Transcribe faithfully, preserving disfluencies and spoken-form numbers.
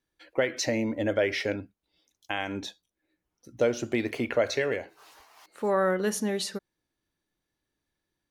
great team, innovation, and those would be the key criteria. For listeners who